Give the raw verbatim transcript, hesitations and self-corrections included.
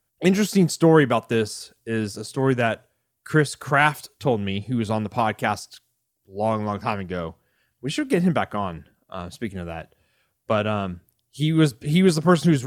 interesting story about this is a story that Chris Kraft told me, who was on the podcast a long, long time ago. We should get him back on. Uh, speaking of that, but um, he was he was the person who's